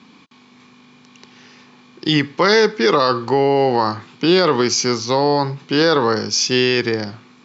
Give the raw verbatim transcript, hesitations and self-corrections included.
ип пирогова первый сезон первая серия